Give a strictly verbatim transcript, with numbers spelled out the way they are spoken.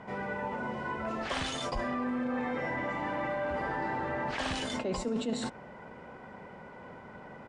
Okay, so we just